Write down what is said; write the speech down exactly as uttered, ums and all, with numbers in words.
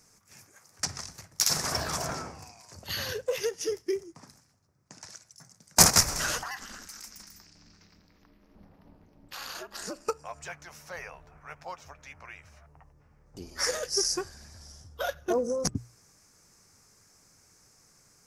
Objective failed. Report for debrief. Jesus. Oh, well.